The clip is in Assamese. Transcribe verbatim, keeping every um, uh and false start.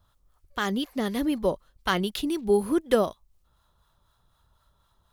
পানীত নানামিব। পানীখিনি বহুত দ!